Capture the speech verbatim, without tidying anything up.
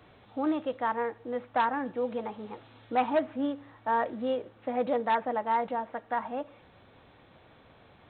होने के कारण निस्तारण योग्य नहीं है। महज ही ये सहज अंदाजा लगाया जा सकता है